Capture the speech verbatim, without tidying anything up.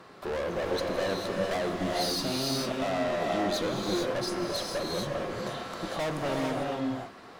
that was developed by the same uh, user who requested this plugin. We called them